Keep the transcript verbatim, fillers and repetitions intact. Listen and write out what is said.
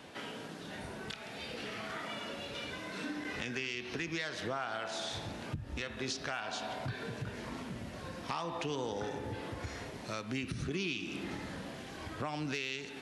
In the previous verse, we have discussed how to uh, be free from the